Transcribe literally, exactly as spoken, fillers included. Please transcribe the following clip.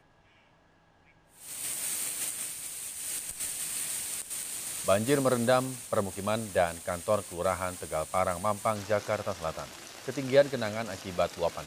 Banjir merendam permukiman dan kantor Kelurahan Tegal Parang, Mampang, Jakarta Selatan. Ketinggian genangan akibat luapan